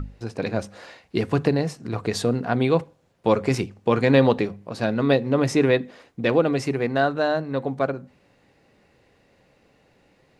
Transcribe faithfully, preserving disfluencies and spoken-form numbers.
Entonces te alejas. Y después tenés los que son amigos porque sí, porque no hay motivo. O sea, no me, no me sirve, de bueno me sirve nada, no compar-